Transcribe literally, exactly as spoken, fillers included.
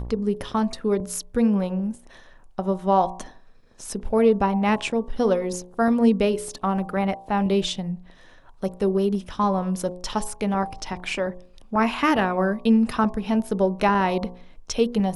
perfectly contoured springlings of a vault, supported by natural pillars firmly based on a granite foundation, like the weighty columns of Tuscan architecture. Why had our incomprehensible guide taken us